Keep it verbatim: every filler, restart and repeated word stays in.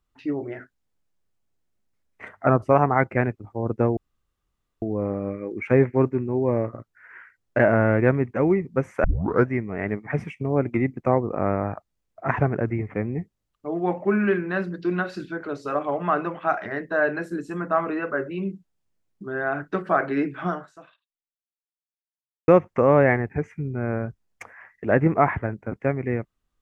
فيهم يعني. انا بصراحه معاك يعني في الحوار ده، و- وشايف برضو ان هو آه، جامد قوي، بس قديم يعني ما بحسش ان هو الجديد بتاعه بيبقى احلى من القديم، فاهمني؟ هو كل الناس بتقول نفس الفكره الصراحه، هم عندهم حق يعني. انت الناس اللي سمعت عمرو دياب قديم ما هتدفع جديد بمعنى صح. بالظبط اه، يعني تحس ان القديم احلى. انت بتعمل ايه؟